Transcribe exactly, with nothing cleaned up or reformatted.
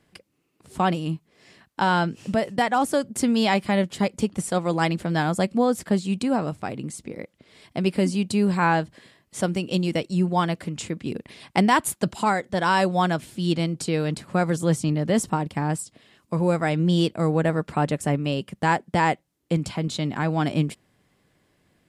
funny. Um, but that also, to me, I kind of try take the silver lining from that. I was like, well, it's because you do have a fighting spirit, and because you do have something in you that you want to contribute. And that's the part that I want to feed into, and to whoever's listening to this podcast or whoever I meet or whatever projects I make, that that intention I want to in-